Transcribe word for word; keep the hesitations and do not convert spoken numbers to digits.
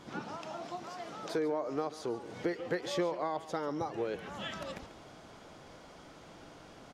Too what an hustle. Bit, bit short half time that way.